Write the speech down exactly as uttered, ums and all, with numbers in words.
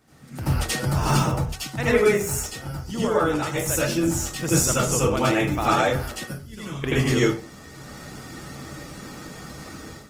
Anyways, you are in the Hype Sessions. This is episode one ninety-five. Thank you.